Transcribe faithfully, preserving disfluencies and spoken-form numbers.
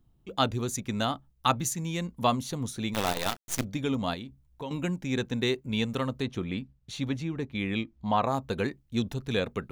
അധിവസിക്കുന്ന അബിസിനിയൻ വംശ മുസ്ലീങ്ങളായ സിദ്ദികളുമായി കൊങ്കൺ തീരത്തിന്റെ നിയന്ത്രണത്തെച്ചൊല്ലി ശിവജിയുടെ കീഴിൽ മറാത്തകൾ യുദ്ധത്തിലേർപ്പെട്ടു.